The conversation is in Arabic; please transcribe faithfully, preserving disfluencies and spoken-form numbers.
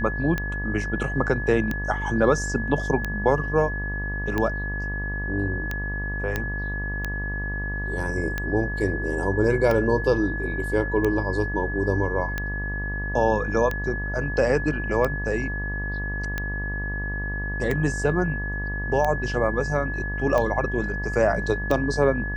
ما تموت مش بتروح مكان تاني، احنا بس بنخرج بره الوقت، مم. فاهم؟ يعني ممكن يعني او بنرجع للنقطة اللي فيها كل اللحظات موجودة مرة واحدة. اه اللي هو بتبقى انت قادر، اللي هو انت ايه، كأن الزمن بعد شبه مثلا الطول او العرض والارتفاع. انت تقدر مثلا